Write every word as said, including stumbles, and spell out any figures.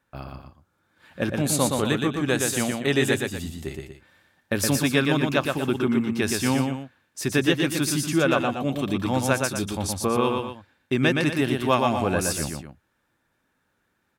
Elles concentrent les populations et les activités. Elles sont également des carrefours de communication, c'est-à-dire qu'elles se situent à la rencontre des grands axes de transport et mettent les territoires en relation.